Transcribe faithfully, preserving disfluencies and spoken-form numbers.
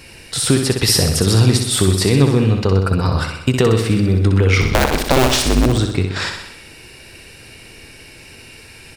стосується пісень, це взагалі стосується і новин на телеканалах, і телефільмів, дубляжу, в тому числі музики.